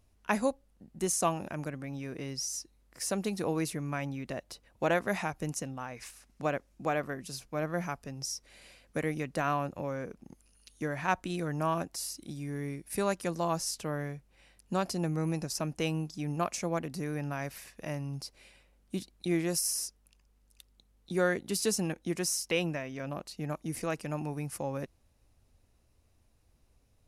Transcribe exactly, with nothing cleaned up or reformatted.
I hope this song I'm going to bring you is something to always remind you that whatever happens in life, whatever, whatever, just whatever happens, whether you're down or you're happy or not, you feel like you're lost or not in the moment of something, you're not sure what to do in life, and you you're just you're just just in, you're just staying there. You're not you're not you feel like you're not moving forward.